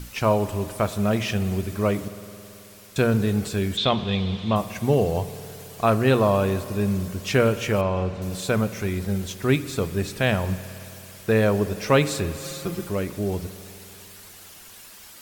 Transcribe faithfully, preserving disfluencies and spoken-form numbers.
childhood fascination with the great turned into something much more, I realised that in the churchyards and the cemeteries and the streets of this town, there were the traces of the Great War.